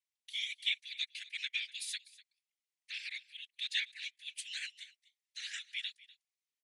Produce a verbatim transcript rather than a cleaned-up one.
କିଏ କିଏ ପଦକ୍ଷେପ ନେବା ଆବଶ୍ୟକ ତାହାର ଗୁରୁତ୍ୱ ଯେ ଆପଣ ବୁଝୁନାହାନ୍ତି ତାହା ବିରକ୍ତ।